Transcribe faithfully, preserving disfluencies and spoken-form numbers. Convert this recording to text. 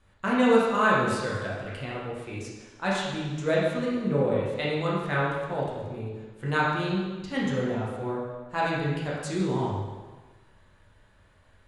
I know if I were served up at a cannibal feast, I should be dreadfully annoyed if anyone found fault with me for not being tender enough or having been kept too long.